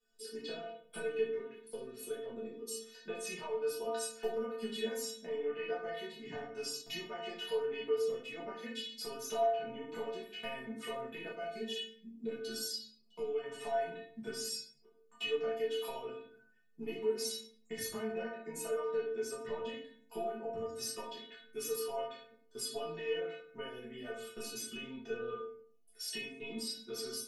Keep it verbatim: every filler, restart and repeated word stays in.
which are connected to it. So we'll select on the neighbors. Let's see how this works. Open up Q G S, and in your data package, we have this geo package called neighbors.geo package. So let's start a new project, and from your data package, let's just go and find this geo package called neighbors. Expand that. Inside of that, there's a project. Go and open up this project. This has got this one layer where we have this displaying the state names. This is